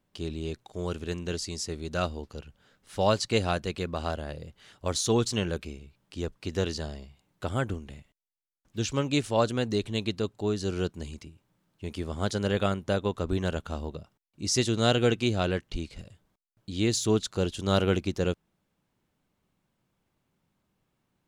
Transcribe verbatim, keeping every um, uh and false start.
کے لیے کنور وریندر سنگھ سے ودا ہو کر فوج کے احاطے کے باہر آئے اور سوچنے لگے کہ اب کدھر جائیں، کہاں ڈھونڈیں۔ دشمن کی فوج میں دیکھنے کی تو کوئی ضرورت نہیں تھی، کیونکہ وہاں چندرکانتا کو کبھی نہ رکھا ہوگا۔ اس سے چنار گڑھ کی حالت ٹھیک ہے، یہ سوچ کر چنار گڑھ کی طرف